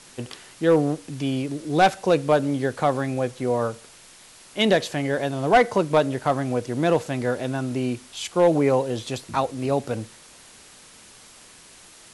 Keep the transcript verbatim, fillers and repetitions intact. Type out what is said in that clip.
your the left click button you're covering with your index finger, and then the right click button you're covering with your middle finger, and then the scroll wheel is just out in the open.